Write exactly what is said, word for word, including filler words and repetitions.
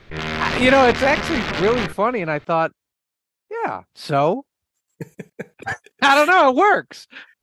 I you know, it's actually really funny, and I thought, "Yeah, so?" I don't know, it works.